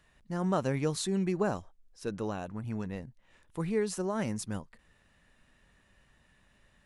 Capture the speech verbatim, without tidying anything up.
"Now, mother, you'll soon be well," said the lad when he went in, "for here's the lion's milk."